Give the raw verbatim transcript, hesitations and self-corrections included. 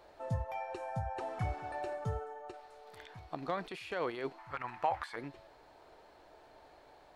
I'm going to show you an unboxing